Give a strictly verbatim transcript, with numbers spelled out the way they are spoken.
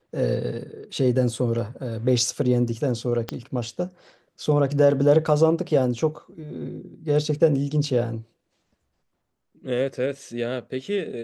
Ee, şeyden sonra e, beş sıfır yendikten sonraki ilk maçta. Sonraki derbileri kazandık yani çok e, gerçekten ilginç yani. Evet evet ya peki